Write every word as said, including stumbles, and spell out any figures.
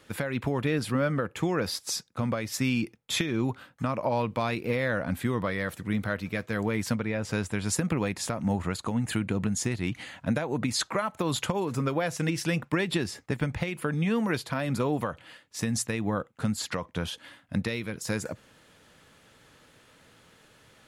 The ferry port is, remember, tourists come by sea too, not all by air, and fewer by air if the Green Party get their way. Somebody else says there's a simple way to stop motorists going through Dublin City, and that would be scrap those tolls on the West and East Link bridges. They've been paid for numerous times over since they were constructed. And David says...